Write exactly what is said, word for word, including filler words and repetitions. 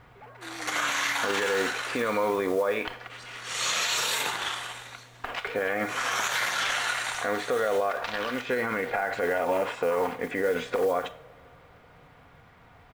We get a Cuttino Mobley white. Okay. And we still got a lot. Here, let me show you how many packs I got left, so if you guys are still watching.